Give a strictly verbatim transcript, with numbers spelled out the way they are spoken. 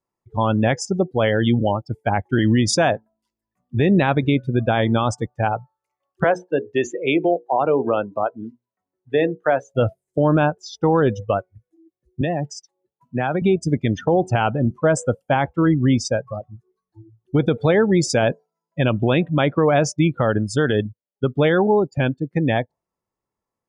icon next to the player you want to factory reset. Then navigate to the Diagnostic tab. Press the Disable Auto Run button, then press the Format Storage button. Next, navigate to the Control tab and press the Factory Reset button. With the player reset and a blank micro S D card inserted, the player will attempt to connect